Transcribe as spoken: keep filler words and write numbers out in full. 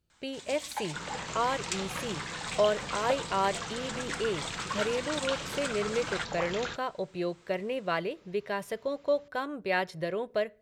P F C, R E सी और I R E D A घरेलू रूप से निर्मित उपकरणों का उपयोग करने वाले विकासकों को कम ब्याज दरों पर